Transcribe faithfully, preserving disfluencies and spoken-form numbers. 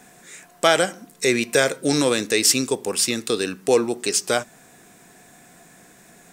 para evitar un noventa y cinco por ciento del polvo que está